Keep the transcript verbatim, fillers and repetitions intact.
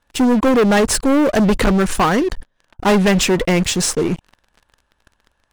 You will go to night school and become refined? I ventured anxiously.